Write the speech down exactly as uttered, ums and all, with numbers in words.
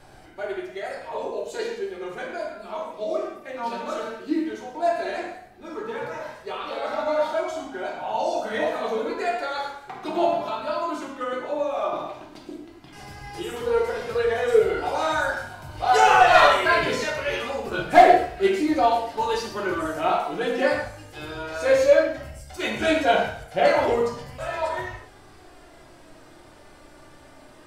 Maar de witte kerk, oh, op zesentwintig november. Nou, mooi. En dan moeten we hier dus op letten, hè? Nummer dertig. Ja, ja, we gaan maar eens ook zoeken. Oh, oké. Okay. Dan gaan we nummer dertig. Kom op, we gaan die andere zoeken. Oh. Hier moet er een beetje liggen. Alwaar. Ja, ja, kijk eens, ik heb er één gevonden. Hé, hey, ik zie het al. Wat is het voor nummer? Ja, wat denk je? Uh, zesentwintig. Helemaal goed.